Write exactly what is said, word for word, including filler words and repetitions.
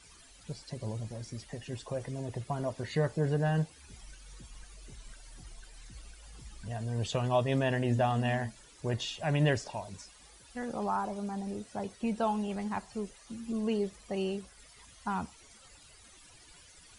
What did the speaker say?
Just take a look at this, these pictures quick, and then we can find out for sure if there's a den. Yeah, and then they're showing all the amenities down there, which, I mean, there's tons. There's a lot of amenities. Like, you don't even have to leave the um,